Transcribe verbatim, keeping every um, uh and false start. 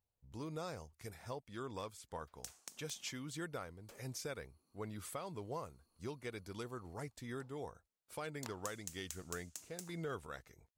Blue Nile can help your love sparkle. Just choose your diamond and setting. When you've found the one, you'll get it delivered right to your door. Finding the right engagement ring can be nerve-wracking.